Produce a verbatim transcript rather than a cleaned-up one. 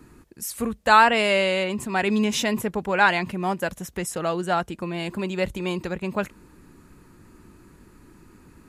sfruttare, insomma, reminiscenze popolari. Anche Mozart spesso l'ha usati come, come divertimento, perché in qualche